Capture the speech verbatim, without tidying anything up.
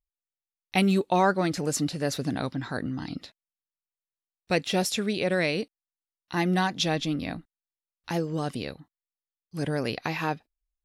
And you are going to listen to this with an open heart and mind. But just to reiterate, I'm not judging you. I love you. Literally, I have